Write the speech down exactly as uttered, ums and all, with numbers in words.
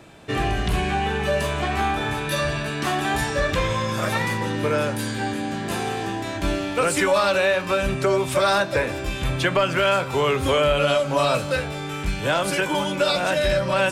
Frățioare, vântul, frate, ce bați beacul fără moarte, i-am secunda ce mă